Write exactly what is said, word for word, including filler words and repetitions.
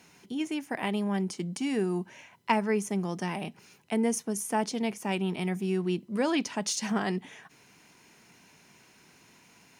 easy for anyone to do every single day. And this was such an exciting interview. We really touched on